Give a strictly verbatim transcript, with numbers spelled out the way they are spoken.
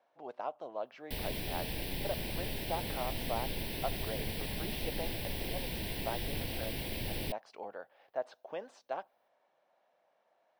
without the luxury price tag, hit up prince.com slash upgrade for free shipping and three hundred sixty-five day returns on your next order. That's quince dot com.